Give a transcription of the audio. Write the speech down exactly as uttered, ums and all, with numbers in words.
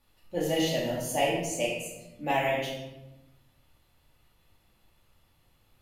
position of same-sex marriage.